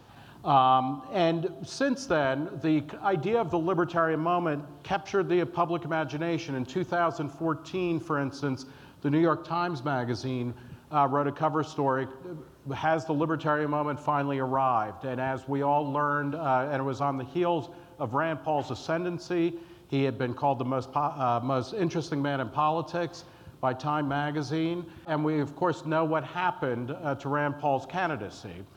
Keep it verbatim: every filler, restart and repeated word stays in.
Um, and since then, the idea of the libertarian moment captured the public imagination. In two thousand fourteen, for instance, the New York Times Magazine uh, wrote a cover story, "Has the libertarian moment finally arrived?" And as we all learned, uh, and it was on the heels of Rand Paul's ascendancy, he had been called the most, po uh, most interesting man in politics by Time Magazine. And we, of course, know what happened uh, to Rand Paul's candidacy.